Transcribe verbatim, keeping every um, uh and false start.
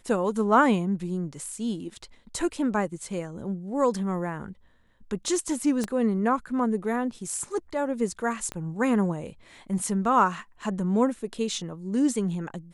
So the lion, being deceived, took him by the tail and whirled him around. But just as he was going to knock him on the ground, he slipped out of his grasp and ran away, and Simba had the mortification of losing him again.